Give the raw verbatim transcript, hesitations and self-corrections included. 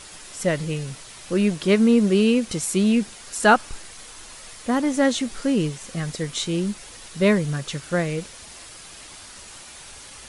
said he. "Will you give me leave to see you sup?" "That is as you please," answered she, very much afraid.